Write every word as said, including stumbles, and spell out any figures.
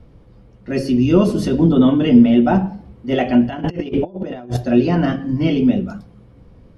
Recibió su segundo nombre, Melba, de la cantante de ópera australiana Nellie Melba.